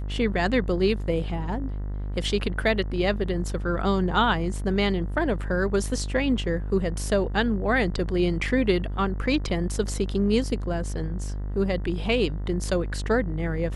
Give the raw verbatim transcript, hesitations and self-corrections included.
She rather believed they had. If she could credit the evidence of her own eyes, the man in front of her was the stranger who had so unwarrantably intruded on pretense of seeking music lessons, who had behaved in so extraordinary a